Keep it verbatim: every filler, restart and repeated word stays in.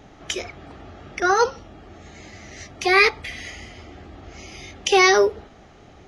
Dog, cat, cow.